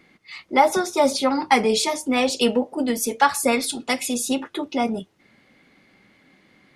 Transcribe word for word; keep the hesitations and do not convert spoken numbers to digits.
L'association a des chasse-neige et beaucoup de ses parcelles sont accessibles toute l'année.